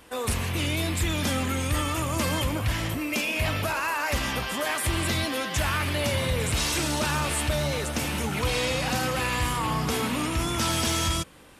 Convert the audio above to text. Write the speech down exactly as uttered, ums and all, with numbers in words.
into the room. Nearby, a presence in the darkness. Throughout space, the way around the moon.